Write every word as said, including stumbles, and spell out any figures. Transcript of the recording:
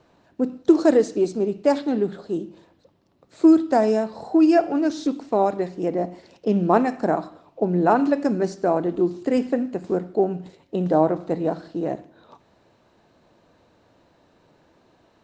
moet toegerus wees met die tegnologie, voertuie, goeie ondersoekvaardighede en mannekrag om landelike misdade doeltreffend te voorkom en daarop te reageer.